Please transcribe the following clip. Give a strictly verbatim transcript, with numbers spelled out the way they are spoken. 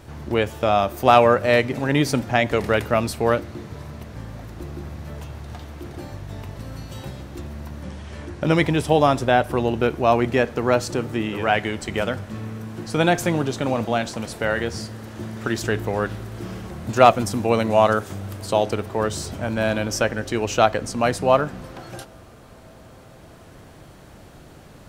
with uh, flour, egg, and we're going to use some panko breadcrumbs for it. And then we can just hold on to that for a little bit while we get the rest of the ragu together. So the next thing, we're just going to want to blanch some asparagus. Pretty straightforward. Drop in some boiling water, salted of course, and then in a second or two we'll shock it in some ice water.